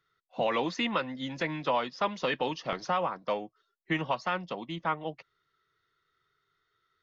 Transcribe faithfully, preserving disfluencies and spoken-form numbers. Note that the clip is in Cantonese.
何老師問現正在深水埗長沙灣道勸學生早啲返屋企